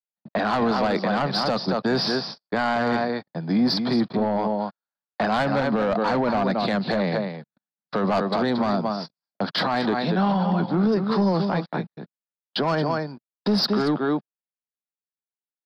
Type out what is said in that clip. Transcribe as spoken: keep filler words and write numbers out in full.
And I was like, and I'm stuck with this guy and these people. And I remember I went on a campaign for about three months of trying to, you know, it'd be really cool if I could join this group